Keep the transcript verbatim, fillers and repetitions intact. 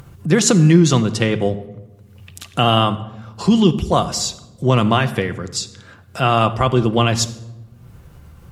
There's some news on the table. Um, Hulu Plus, one of my favorites, uh, probably the one I